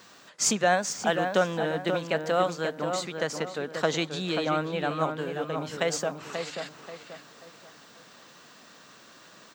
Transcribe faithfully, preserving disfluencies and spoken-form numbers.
Sivens, à l'automne deux mille quatorze, donc suite à cette tragédie ayant amené la mort de Rémi Fraisse.